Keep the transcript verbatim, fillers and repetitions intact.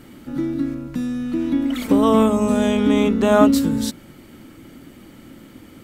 For laying me down to